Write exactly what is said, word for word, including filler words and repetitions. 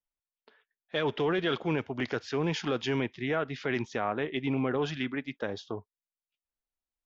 È autore di alcune pubblicazioni sulla geometria differenziale e di numerosi libri di testo.